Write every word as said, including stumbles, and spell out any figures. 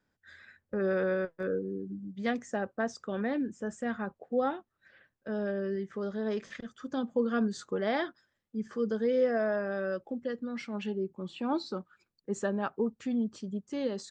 Heu, bien que ça passe quand même, ça sert à quoi? Heu, il faudrait réécrire tout un programme scolaire, il faudrait, heu, complètement changer les consciences et ça n'a aucune utilité. Est-ce